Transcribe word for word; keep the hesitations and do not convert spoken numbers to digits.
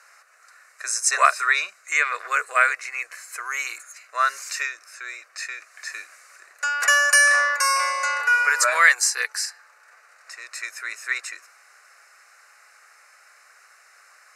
Because it's in why? three. Yeah, but what? Why would you need three? One, two, three, two, two, three. But it's right. more in six. Two, two, three, three, two.